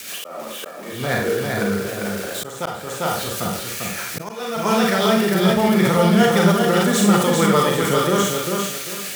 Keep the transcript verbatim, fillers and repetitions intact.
Ναι, ναι, ναι. Σωστά, σωστά, σωστά. Όλα να πάνε καλά και την επόμενη χρονιά και θα το κρατήσουμε αυτό που είπατε και φέτος.